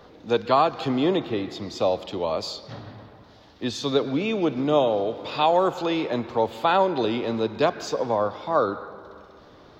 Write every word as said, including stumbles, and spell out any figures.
that God communicates himself to us is so that we would know powerfully and profoundly in the depths of our heart